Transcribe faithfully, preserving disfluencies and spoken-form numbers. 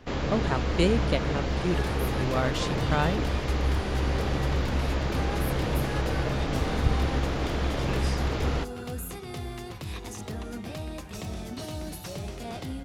"Oh, how big and how beautiful you are," she cried.